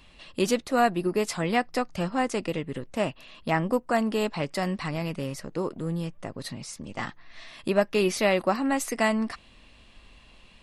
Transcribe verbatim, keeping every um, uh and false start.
이집트와 미국의 전략적 대화 재개를 비롯해 양국 관계의 발전 방향에 대해서도 논의했다고 전했습니다. 이 밖에 이스라엘과 하마스 간